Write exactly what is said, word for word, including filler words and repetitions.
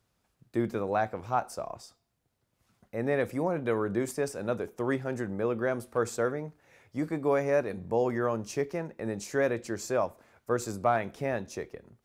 due to the lack of hot sauce. And then if you wanted to reduce this another three hundred milligrams per serving, you could go ahead and boil your own chicken and then shred it yourself versus buying canned chicken.